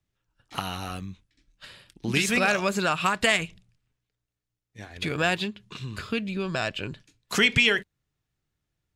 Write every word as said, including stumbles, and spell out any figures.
Um, leaving. Just glad it wasn't a hot day. Yeah, I know. Could you imagine? Could you imagine? Creepy or